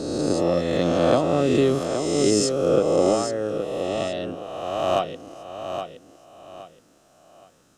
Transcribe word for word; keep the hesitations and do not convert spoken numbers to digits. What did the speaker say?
So I think all I do is put the wire